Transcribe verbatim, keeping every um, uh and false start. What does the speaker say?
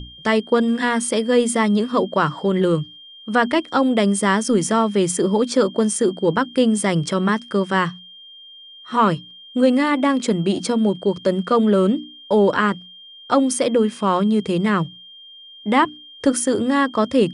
tay quân Nga sẽ gây ra những hậu quả khôn lường. Và cách ông đánh giá rủi ro về sự hỗ trợ quân sự của Bắc Kinh dành cho Moscow. Hỏi, người Nga đang chuẩn bị cho một cuộc tấn công lớn, ồ ạt. Ông sẽ đối phó như thế nào? Đáp, thực sự Nga có thể